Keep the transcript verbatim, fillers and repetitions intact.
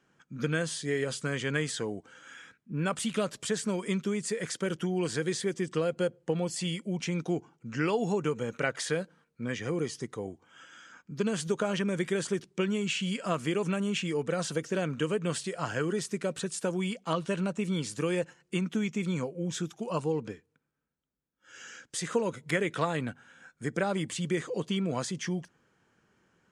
Dnes je jasné, že nejsou. Například přesnou intuici expertů lze vysvětlit lépe pomocí účinku dlouhodobé praxe než heuristikou. Dnes dokážeme vykreslit plnější a vyrovnanější obraz, ve kterém dovednosti a heuristika představují alternativní zdroje intuitivního úsudku a volby. Psycholog Gary Klein vypráví příběh o týmu hasičů,